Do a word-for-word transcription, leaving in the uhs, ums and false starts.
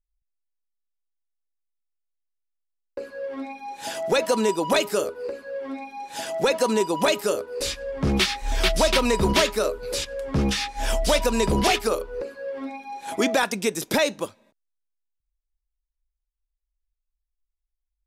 Wake up, nigga, wake up. Wake up, nigga, wake up. Wake up, nigga, wake up. Wake up, nigga, wake up. We about to get this paper.